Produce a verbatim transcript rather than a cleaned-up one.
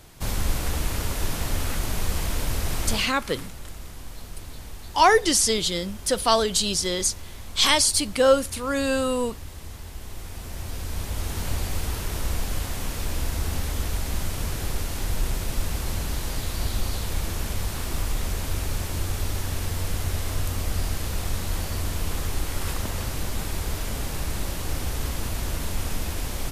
to happen. Our decision to follow Jesus has to go through